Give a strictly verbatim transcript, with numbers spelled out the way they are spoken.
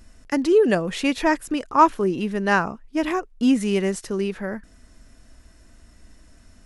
And do you know, she attracts me awfully even now, yet how easy it is to leave her.